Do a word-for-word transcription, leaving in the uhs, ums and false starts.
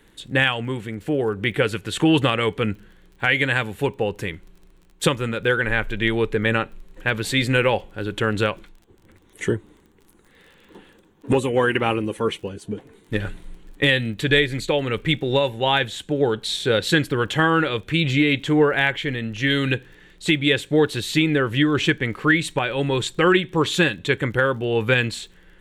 now moving forward, because if the school's not open, how are you going to have a football team? Something that they're going to have to deal with. They may not have a season at all, as it turns out. True. Wasn't worried about it in the first place, but yeah. In today's installment of People Love Live Sports, uh, since the return of P G A Tour action in June, C B S Sports has seen their viewership increase by almost thirty percent to comparable events